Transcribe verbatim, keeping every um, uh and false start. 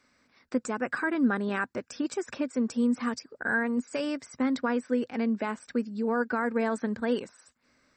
The debit card and money app that teaches kids and teens how to earn, save, spend wisely, and invest with your guardrails in place.